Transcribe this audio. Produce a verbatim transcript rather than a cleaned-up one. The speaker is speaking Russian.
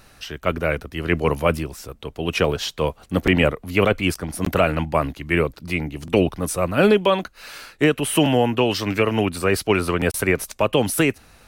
когда этот Еврибор вводился, то получалось, что, например, в Европейском центральном банке берет деньги в долг Национальный банк, и эту сумму он должен вернуть за использование средств. Потом с этим